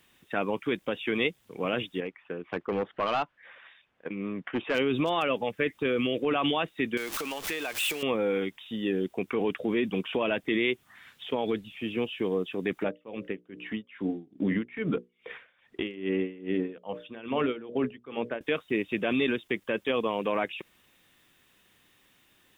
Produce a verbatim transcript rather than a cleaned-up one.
c'est avant tout être passionné. Voilà, je dirais que ça, ça commence par là. Euh, plus sérieusement, alors en fait, euh, mon rôle à moi, c'est de commenter l'action euh, qui euh, qu'on peut retrouver, donc soit à la télé, soit en rediffusion sur sur des plateformes telles que Twitch ou, ou YouTube. Et, et en finalement, le, le rôle du commentateur, c'est, c'est d'amener le spectateur dans, dans l'action.